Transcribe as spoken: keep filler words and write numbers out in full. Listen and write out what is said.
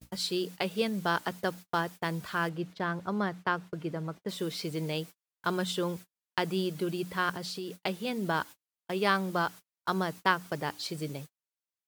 ꯑꯁꯤ ꯑꯍꯦꯟꯕ ꯑꯇꯞꯄ ꯇꯥꯟꯊꯥꯒꯤ ꯆꯥꯡ ꯑꯃ ꯇꯥꯛꯄꯒꯤꯗꯃꯛꯇꯁꯨ ꯁꯤꯖꯤꯟꯅꯩ, ꯑꯃꯁꯨꯡ ꯑꯗꯤ ꯙꯨꯔꯤꯊꯥ ꯑꯁꯤ ꯑꯍꯦꯟꯕ ꯑꯌꯥꯡꯕ ꯑꯃ ꯇꯥꯛꯄꯗ ꯁꯤꯖꯤꯟꯅꯩ꯫